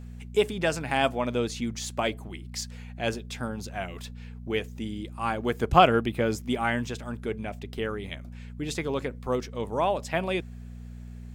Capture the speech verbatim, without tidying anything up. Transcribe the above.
if he doesn't have one of those huge spike weeks, as it turns out, with the with the putter, because the irons just aren't good enough to carry him. We just take a look at approach overall. It's Henley.